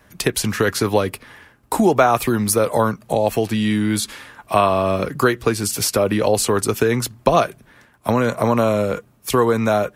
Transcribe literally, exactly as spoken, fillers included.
tips and tricks of like cool bathrooms that aren't awful to use, uh, great places to study, all sorts of things. But I want to I want to throw in that